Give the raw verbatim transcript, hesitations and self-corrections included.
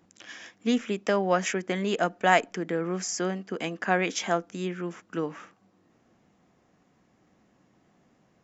leaf litter was routinely applied to the roof zone to encourage healthy roof growth